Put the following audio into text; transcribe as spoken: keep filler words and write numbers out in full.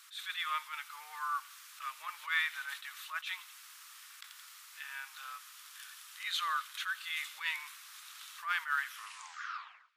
This video I'm going to go over uh, one way that I do fletching, and uh, these are turkey wing primary